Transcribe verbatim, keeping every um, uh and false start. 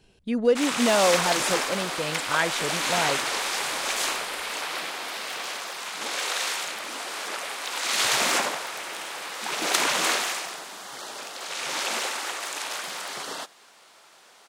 You wouldn't know how to say anything I shouldn't like.